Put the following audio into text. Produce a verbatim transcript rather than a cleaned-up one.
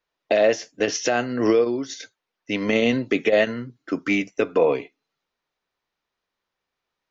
As the sun rose, the men began to beat the boy.